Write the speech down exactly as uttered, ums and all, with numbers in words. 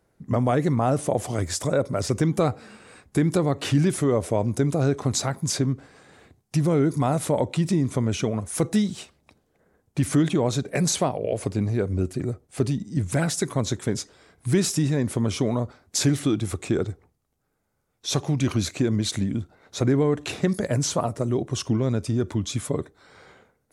Man var ikke meget for at få registreret dem. Altså dem, der, dem, der var kildefører for dem, dem, der havde kontakten til dem, de var jo ikke meget for at give de informationer, fordi de følte jo også et ansvar over for den her meddeler. Fordi i værste konsekvens, hvis de her informationer tilflød de forkerte, så kunne de risikere at miste livet. Så det var jo et kæmpe ansvar, der lå på skuldrene af de her politifolk.